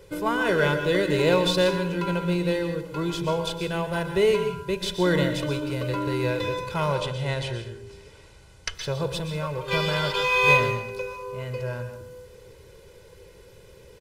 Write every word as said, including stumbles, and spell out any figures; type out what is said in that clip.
flyer out there. The L sevens are going to be there with Bruce Molsky and all that. Big, big square dance weekend at the, uh, at the college in Hazard. So I hope some of y'all will come out then. And uh,